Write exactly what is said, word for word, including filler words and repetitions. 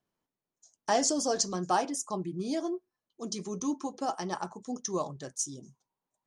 Also sollte man beides kombinieren und die Voodoo-Puppe einer Akupunktur unterziehen.